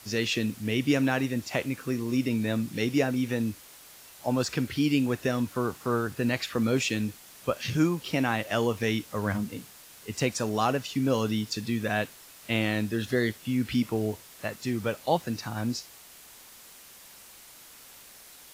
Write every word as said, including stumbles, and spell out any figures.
organization. Maybe I'm not even technically leading them. Maybe I'm even almost competing with them for, for the next promotion. But who can I elevate around me? It takes a lot of humility to do that, and there's very few people that do. But oftentimes,